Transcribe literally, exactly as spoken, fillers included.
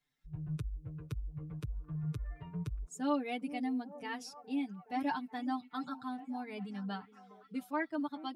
So, ready ka na mag-cash in. Pero ang tanong, ang account mo ready na ba? Before ka makapag